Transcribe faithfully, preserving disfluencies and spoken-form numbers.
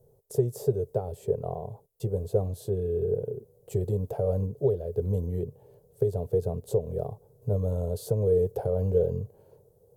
这一次的大选啊，基本上是决定台湾未来的命运，非常非常重要。那么身为台湾人，